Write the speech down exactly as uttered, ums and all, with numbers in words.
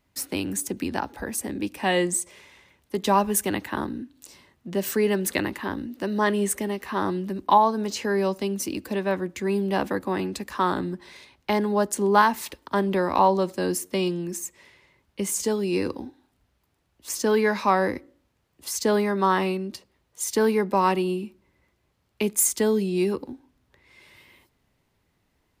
things to be that person, because the job is going to come. The freedom's going to come. The money's going to come. The, all the material things that you could have ever dreamed of are going to come. And what's left under all of those things is still you. Still your heart. Still your mind. Still your body. It's still you.